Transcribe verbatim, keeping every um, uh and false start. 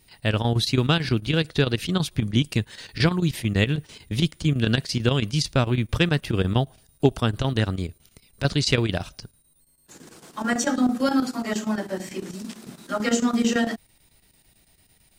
Elle rend aussi hommage au directeur des finances publiques, Jean-Louis Funel, victime d'un accident et disparu prématurément au printemps dernier. Patricia Willart. En matière d'emploi, notre engagement n'a pas faibli. L'engagement des jeunes